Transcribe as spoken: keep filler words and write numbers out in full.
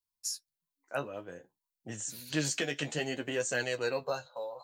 I love it. He's just gonna continue to be a Sunny little butthole.